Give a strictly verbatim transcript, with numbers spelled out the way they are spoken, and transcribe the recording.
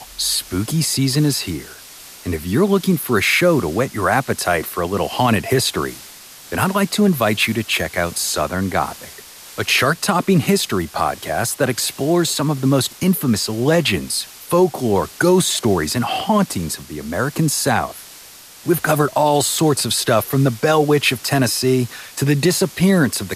Spooky season is here, and if you're looking for a show to whet your appetite for a little haunted history, then I'd like to invite you to check out Southern Gothic, a chart-topping history podcast that explores some of the most infamous legends, folklore, ghost stories, and hauntings of the American South. We've covered all sorts of stuff from the Bell Witch of Tennessee to the disappearance of the